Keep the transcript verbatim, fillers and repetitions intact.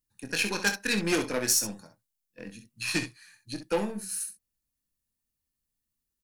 que até chegou até a tremer o travessão, cara. É, de, de, de tão